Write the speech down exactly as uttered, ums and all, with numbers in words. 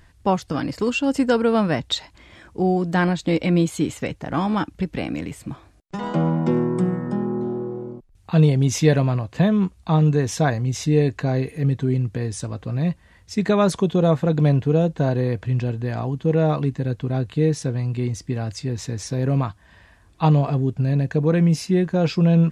Poštovani slušalci, dobro vam veče. U današnjoj emisiji Sveta Roma pripremili smo Ani emisije Romanotem, ande sa emisije kaj emituin pe savatone, sikavas kotora fragmentura tare prinjarde autora literaturake savenge inspiracije sesa Roma. Ano avutne nekabor emisije ka šunen